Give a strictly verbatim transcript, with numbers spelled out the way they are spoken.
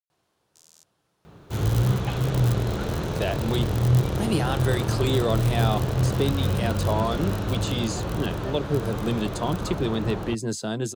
That and we maybe aren't very clear on how spending our time, which is, you know, a lot of people have limited time, particularly when they're business owners.